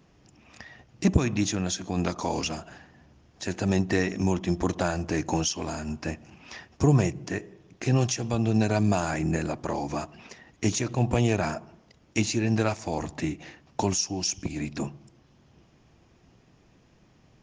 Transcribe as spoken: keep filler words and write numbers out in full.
E poi dice una seconda cosa, certamente molto importante e consolante. Promette che non ci abbandonerà mai nella prova e ci accompagnerà e ci renderà forti col suo spirito.